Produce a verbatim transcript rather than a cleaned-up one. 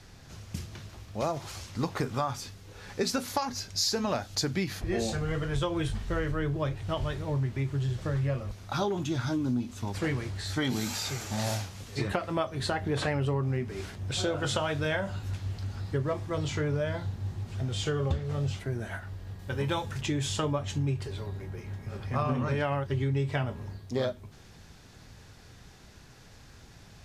Well, look at that. Is the fat similar to beef? It is or? similar, but it's always very, very white, not like ordinary beef, which is very yellow. How long do you hang the meat for? Three weeks. Three weeks. Yeah. You yeah. cut them up exactly the same as ordinary beef. The silver side there, your rump runs through there, and the sirloin runs through there. But they don't produce so much meat as ordinary beef. You know, oh, right. They are a unique animal. Yeah.